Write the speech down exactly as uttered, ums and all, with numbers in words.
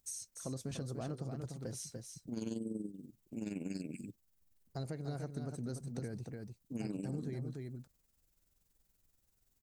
تخلص ميشنز معينه وتاخد الباتل باس. انا فاكر ان انا خدت الباتل باس بالطريقه دي. انا كنت هموت واجيب